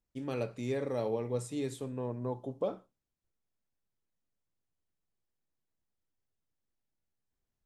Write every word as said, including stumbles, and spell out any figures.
quema la tierra o algo así, eso no, no ocupa.